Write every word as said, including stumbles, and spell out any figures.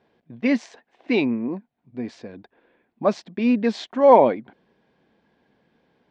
"This thing," they said, "must be destroyed."